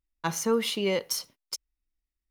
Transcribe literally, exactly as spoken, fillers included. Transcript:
associate